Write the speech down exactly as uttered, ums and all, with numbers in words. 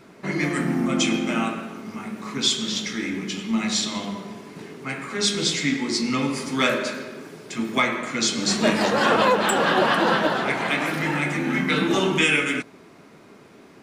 I remember much about My Christmas Tree, which is my song. My Christmas tree was no threat to white Christmas later. I, I, can, I can remember a little bit of it.